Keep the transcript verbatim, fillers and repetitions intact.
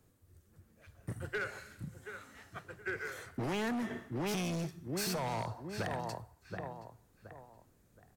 When we saw that, that